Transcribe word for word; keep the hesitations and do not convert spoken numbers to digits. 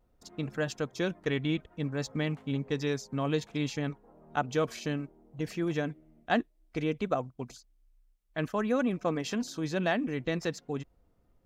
infrastructure, credit, investment, linkages, knowledge creation, absorption, diffusion, and creative outputs. And for your information, Switzerland retains its position